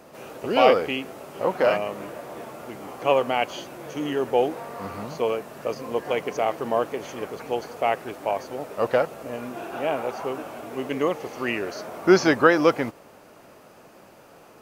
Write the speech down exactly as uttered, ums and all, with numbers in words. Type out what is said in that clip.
to really? five feet. Okay. Um, we can color match to your boat, mm-hmm. so it doesn't look like it's aftermarket. It should look as close to factory as possible. Okay. And yeah, that's what we've been doing for three years. This is a great looking